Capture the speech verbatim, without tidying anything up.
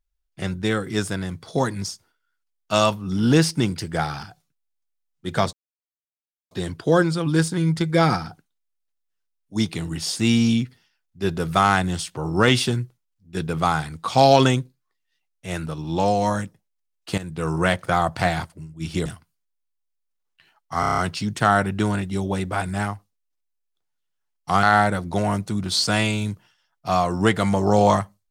And there is an importance of listening to God, because the importance of listening to God, we can receive the divine inspiration, the divine calling, and the Lord can direct our path when we hear him. Aren't you tired of doing it your way by now? Aren't you tired of going through the same uh, rigmarole